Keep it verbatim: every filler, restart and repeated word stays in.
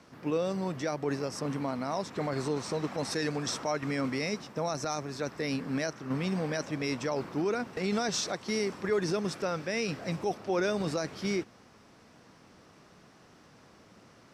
Plano de arborização de Manaus, que é uma resolução do Conselho Municipal de Meio Ambiente. Então as árvores já têm um metro, no mínimo um metro e meio de altura. E nós aqui priorizamos também, incorporamos aqui